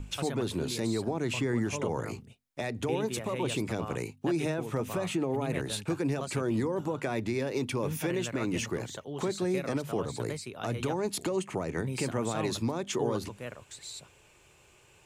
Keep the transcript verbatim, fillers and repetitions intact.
business and you want to share your story. At Dorrance Publishing Company, we have professional writers who can help turn your book idea into a finished manuscript quickly and affordably. A Dorrance ghostwriter can provide as much or as